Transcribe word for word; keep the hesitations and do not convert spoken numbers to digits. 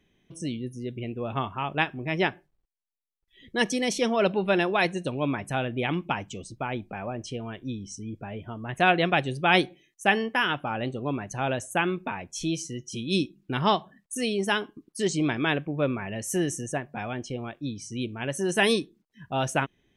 至于就直接偏多了哈。好，来我们看一下，那今天现货的部分呢，外资总共买超了两百九十八亿，百万、千万、亿、十亿、百亿哈，买超了两百九十八亿，三大法人总共买超了三百七十几亿，然后自营商自行买卖的部分买了四十三百万、千万、亿、十亿，买了四十三亿，呃，散